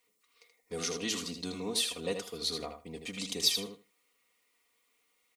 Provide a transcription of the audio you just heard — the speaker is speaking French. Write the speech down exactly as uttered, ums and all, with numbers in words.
Mais aujourd'hui, je vous dis deux mots sur Lettres Zola, une publication